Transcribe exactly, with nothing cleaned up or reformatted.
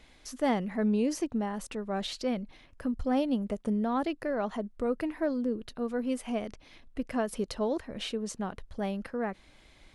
So then her music master rushed in, complaining that the naughty girl had broken her lute over his head because he told her she was not playing correct.